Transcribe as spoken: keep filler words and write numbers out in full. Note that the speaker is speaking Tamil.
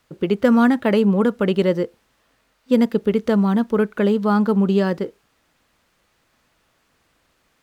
பிடித்தமான கடை மூடப்படுகிறது. எனக்கு பிடித்தமான பொருட்களை வாங்க முடியாது.